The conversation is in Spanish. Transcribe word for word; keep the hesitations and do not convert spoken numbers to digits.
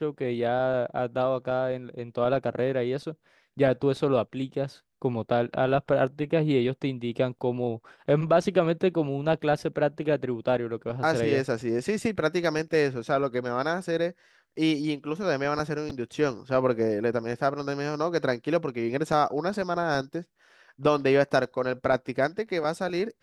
que ya has dado acá en, en toda la carrera y eso, ya tú eso lo aplicas como tal a las prácticas y ellos te indican cómo, es básicamente como una clase práctica de tributario lo que vas a hacer Así allá. es, así es. Sí, sí, prácticamente eso. O sea, lo que me van a hacer es, y, y incluso también me van a hacer una inducción. O sea, porque le también estaba preguntando y me dijo, no, que tranquilo, porque yo ingresaba una semana antes, donde iba a estar con el practicante que va a salir